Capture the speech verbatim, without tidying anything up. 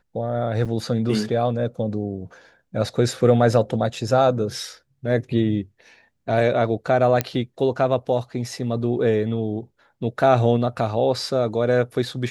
com a Revolução Sim. Industrial, né, quando as coisas foram mais automatizadas, né, que a- a- o cara lá que colocava a porca em cima do, eh, no, no carro ou na carroça, agora foi